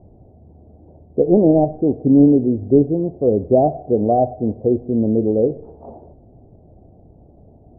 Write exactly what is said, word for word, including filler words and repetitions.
The international community's vision for a just and lasting peace in the Middle East.